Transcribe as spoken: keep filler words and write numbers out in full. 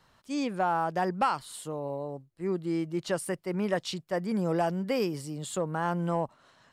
dal basso, più di diciassettemila cittadini olandesi insomma hanno